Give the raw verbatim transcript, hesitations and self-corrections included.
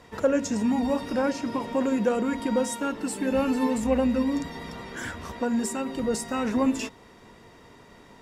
کله چې زموږ وخت راشي په خپلو ادارو کې به ستا تصویران زه وځوړندوم، خپل نصاب کې به ستا ژوند